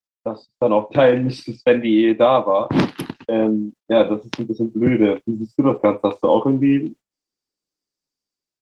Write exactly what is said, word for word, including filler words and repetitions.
das ist dann auch peinlich, dass wenn die eh da war. Ähm, ja, das ist ein bisschen blöde. Wie siehst du das Ganze? Hast du auch irgendwie